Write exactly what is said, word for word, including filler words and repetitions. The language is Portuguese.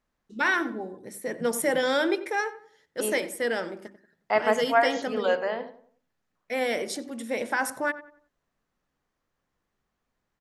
Barro? É ce- Não, cerâmica. Eu sei, Isso. cerâmica. É, Mas faz com aí tem argila, também, né? é, tipo de, ve- faz com